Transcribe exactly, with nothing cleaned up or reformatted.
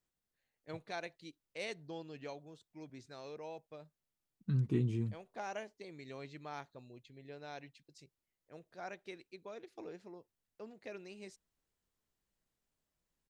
É um cara que é dono de alguns clubes na Europa. Entendi. É um cara que tem milhões de marca, multimilionário, tipo assim. É um cara que ele, igual ele falou, ele falou, eu não quero nem receber